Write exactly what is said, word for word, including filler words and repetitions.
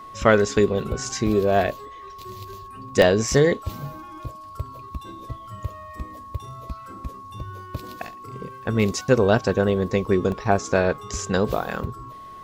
farthest we went was to that desert. I mean, to the left, I don't even think we went past that snow biome.